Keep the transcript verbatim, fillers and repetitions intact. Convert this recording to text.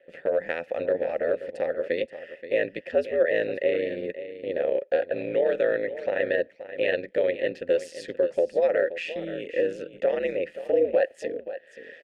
her half underwater photography. And because we're in a, you know, a, a northern climate and going into this super cold water, she is donning a full wetsuit.